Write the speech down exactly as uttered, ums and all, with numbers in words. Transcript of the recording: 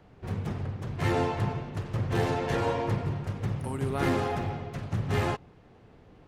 Oriolango.